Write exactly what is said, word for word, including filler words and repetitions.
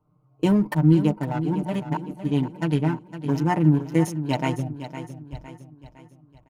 Ehunka milaka lagun eta ziren kalera bosgarren urtez jarraian.